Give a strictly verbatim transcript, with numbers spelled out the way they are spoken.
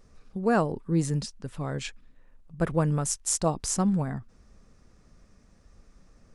Well, reasoned Defarge, but one must stop somewhere.